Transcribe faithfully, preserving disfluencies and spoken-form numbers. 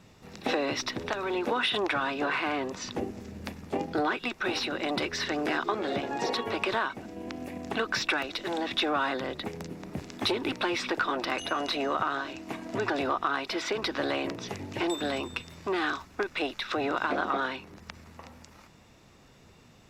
First, thoroughly wash and dry your hands. Lightly press your index finger on the lens to pick it up. Look straight and lift your eyelid. Gently place the contact onto your eye. Wiggle your eye to center the lens and blink. Now, repeat for your other eye.